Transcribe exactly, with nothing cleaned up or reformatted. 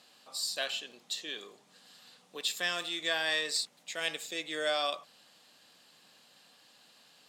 session two, which found you guys trying to figure out